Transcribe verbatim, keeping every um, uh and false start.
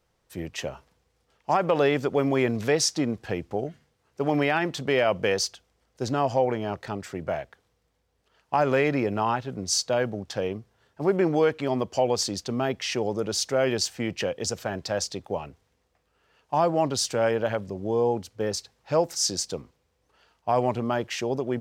future. I believe that when we invest in people, that when we aim to be our best, there's no holding our country back. I lead a united and stable team, and we've been working on the policies to make sure that Australia's future is a fantastic one. I want Australia to have the world's best health system. I want to make sure that we